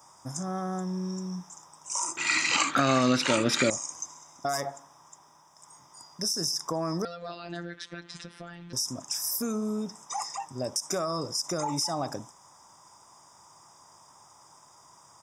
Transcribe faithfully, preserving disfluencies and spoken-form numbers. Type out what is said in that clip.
Um. Oh, let's go. Let's go. All right. This is going really well. I never expected to find this much food. Let's go. Let's go. You sound like a